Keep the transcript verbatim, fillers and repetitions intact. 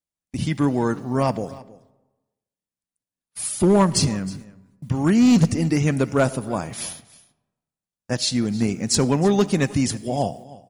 the Hebrew word rubble, formed him, breathed into him the breath of life. That's you and me. And so when we're looking at these walls,